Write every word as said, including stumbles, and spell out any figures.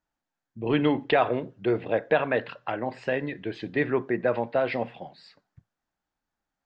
Bruno Caron devrait permettre à l'enseigne de se développer davantage en France.